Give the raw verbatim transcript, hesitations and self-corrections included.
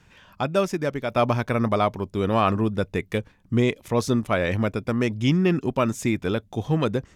අද දවසේදී අපි කතා බහ කරන්න බලාපොරොත්තු වෙනවා අනුරුද්ධත් එක්ක මේ ෆ්‍රොසන් ෆයර් එහෙම නැත්නම් මේ ගින්නෙන් උපන් සීතල කොහොමද